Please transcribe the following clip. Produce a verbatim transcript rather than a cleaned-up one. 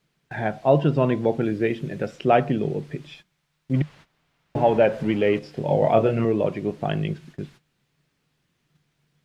have ultrasonic vocalization at a slightly lower pitch. We don't know how that relates to our other neurological findings because